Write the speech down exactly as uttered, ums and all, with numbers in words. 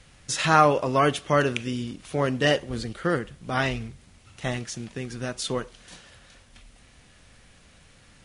how a large part of the foreign debt was incurred, buying tanks and things of that sort.